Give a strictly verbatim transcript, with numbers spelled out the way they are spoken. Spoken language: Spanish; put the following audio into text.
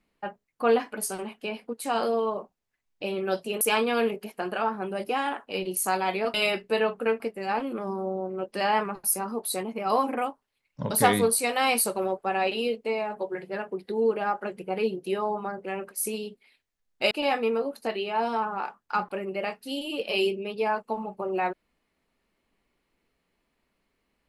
con las personas que he escuchado, eh, no tiene ese año en el que están trabajando allá, el salario, eh, pero creo que te dan, no, no te da demasiadas opciones de ahorro. O Ok, sea, funciona eso como para irte, acoplarte a la cultura, practicar el idioma, claro que sí. Es que a mí me gustaría aprender aquí e irme ya como con la